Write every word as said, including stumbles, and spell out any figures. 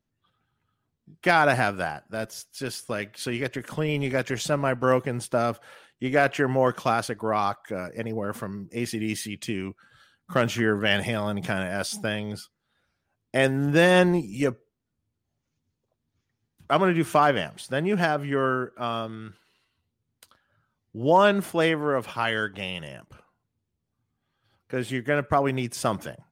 Gotta have that. That's just like, so you got your clean, you got your semi-broken stuff, you got your more classic rock, uh, anywhere from A C D C to crunchier Van Halen kind of S things. And then you, I'm going to do five amps. Then you have your um, one flavor of higher gain amp, because you're going to probably need something.